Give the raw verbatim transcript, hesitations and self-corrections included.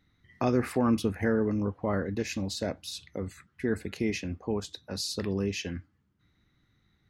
Other forms of heroin require additional steps of purification post-acetylation.